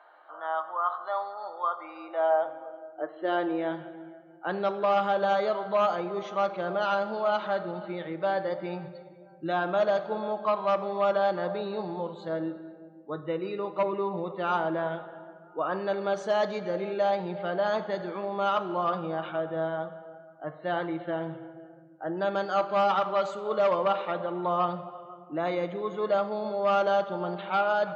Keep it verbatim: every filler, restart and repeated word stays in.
أخذا وبيلا. الثانية أن الله لا يرضى أن يشرك معه أحد في عبادته، لا ملك مقرب ولا نبي مرسل. والدليل قوله تعالى: وأن المساجد لله فلا تدعوا مع الله أحدا. الثالثة أن من أطاع الرسول ووحد الله لا يجوز له موالاة من حاد